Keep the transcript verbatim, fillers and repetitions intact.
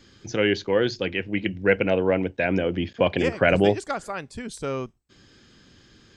instead of your scores. Like if we could rip another run with them, that would be fucking yeah, incredible. They just got signed too, so